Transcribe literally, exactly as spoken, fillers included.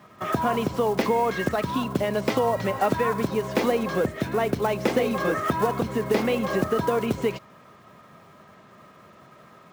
Honey so gorgeous, I keep an assortment of various flavors, like lifesavers. Welcome to the majors, the thirty-six.